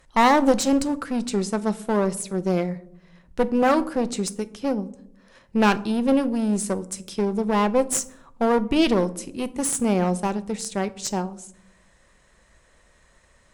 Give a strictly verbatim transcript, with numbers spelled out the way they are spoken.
All the gentle creatures of the forest were there, but no creatures that killed, not even a weasel to kill the rabbits or a beetle to eat the snails out of their striped shells.